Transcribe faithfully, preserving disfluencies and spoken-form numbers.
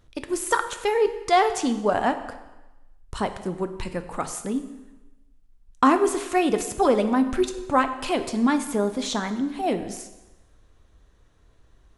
"It was such very dirty work," piped the woodpecker crossly. "I was afraid of spoiling my pretty bright coat and my silver shining hose."